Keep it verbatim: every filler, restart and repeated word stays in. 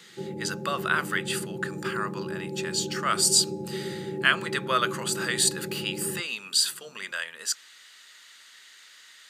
is above average for comparable N H S trusts. And we did well across the host of key themes formerly known as